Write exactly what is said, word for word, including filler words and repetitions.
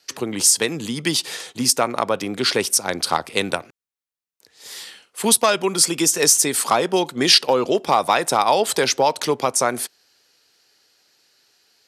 Ursprünglich Sven Liebig, ließ dann aber den Geschlechtseintrag ändern. Fußball-Bundesligist S C Freiburg mischt Europa weiter auf. Der Sportclub hat sein